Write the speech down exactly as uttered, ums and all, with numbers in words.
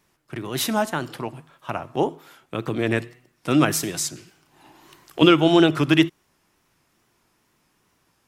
그리고 의심하지 않도록 하라고 권면했던 말씀이었습니다. 오늘 본문은 그들이